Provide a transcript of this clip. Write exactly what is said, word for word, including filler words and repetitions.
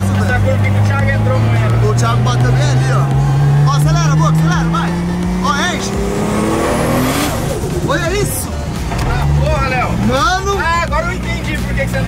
O Thiago entrou muito. O Thiago bateu bem ali, ó. Ó, acelera, boca, acelera, vai. Ó, enche. Olha isso. Ah, porra, Léo. Mano. Ah, agora eu entendi por que você